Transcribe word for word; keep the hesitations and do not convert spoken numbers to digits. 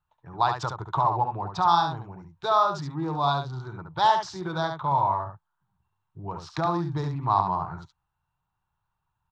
and lights up the car one more time. And when he does, he realizes in the backseat of that car was Scully's baby mama.